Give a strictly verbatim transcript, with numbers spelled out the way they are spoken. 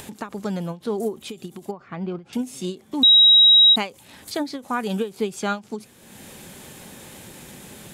大部分的农作物却抵不过寒流的侵袭，路像是花莲瑞穗乡富。